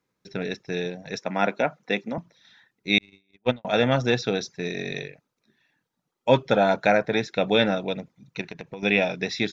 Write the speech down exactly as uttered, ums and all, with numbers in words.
este, este- esta marca, Tecno. Y bueno, además de eso, este, otra característica buena, bueno, que, que te podría decir